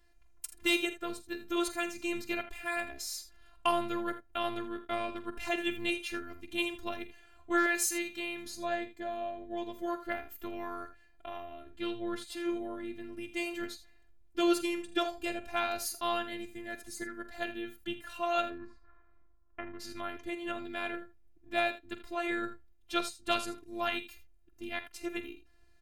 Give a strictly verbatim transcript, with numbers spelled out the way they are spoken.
they get those those kinds of games get a pass on the re, on the uh, the repetitive nature of the gameplay, whereas say games like uh, World of Warcraft or uh, Guild Wars two or even Elite Dangerous, those games don't get a pass on anything that's considered repetitive because, and this is my opinion on the matter, that the player just doesn't like the activity.